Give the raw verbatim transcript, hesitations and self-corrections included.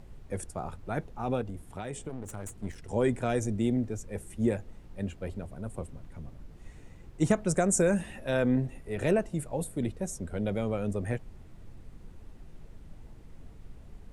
F zwei Punkt acht bleibt aber die Freistellung, das heißt die Streukreise, dem des F vier entsprechend auf einer Vollformatkamera. Ich habe das Ganze ähm, relativ ausführlich testen können, da werden wir bei unserem Hashtag